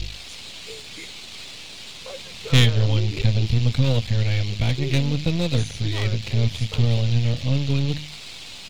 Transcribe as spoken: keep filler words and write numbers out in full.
Hey everyone, Kevin P. McAuliffe here, and I am back again with another Creative Cow tutorial, and in our ongoing look